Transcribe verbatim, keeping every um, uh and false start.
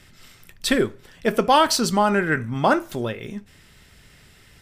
Two, if the box is monitored monthly,